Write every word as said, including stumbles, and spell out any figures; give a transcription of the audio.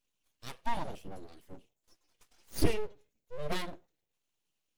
a todos los lazos, sin mirar